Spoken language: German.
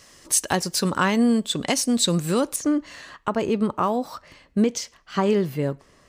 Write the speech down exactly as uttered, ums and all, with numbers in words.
Also zum einen zum Essen, zum Würzen, aber eben auch mit Heilwirkung.